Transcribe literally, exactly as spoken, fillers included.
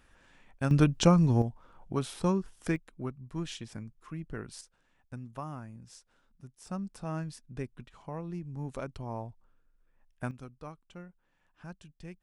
and the jungle was so thick with bushes and creepers and vines that sometimes they could hardly move at all, and the doctor had to take